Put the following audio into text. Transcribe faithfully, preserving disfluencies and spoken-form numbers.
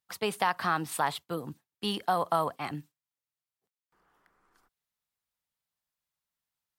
Talkspace.com slash boom. B O O M.